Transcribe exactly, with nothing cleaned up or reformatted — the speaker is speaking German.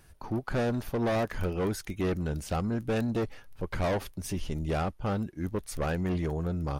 Kukan Verlag herausgegebenen Sammelbände verkauften sich in Japan über zwei Millionen Mal.